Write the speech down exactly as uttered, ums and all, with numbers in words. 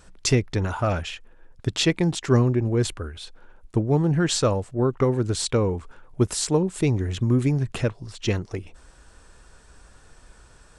ticked in a hush. The chickens droned in whispers. The woman herself worked over the stove, with slow fingers moving the kettles gently.